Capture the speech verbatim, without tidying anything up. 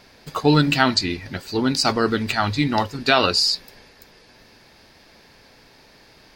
Cullen County, an affluent suburban county north of Dallas.